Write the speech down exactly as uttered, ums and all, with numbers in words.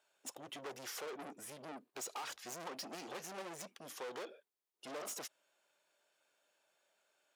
ist gut über die Folgen sieben bis acht. Wir sind heute, nee, heute sind wir in der siebten Folge. Die letzte